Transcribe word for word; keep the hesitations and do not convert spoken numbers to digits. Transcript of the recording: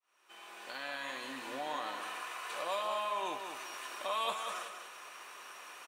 Dang, you won. Oh! Oh!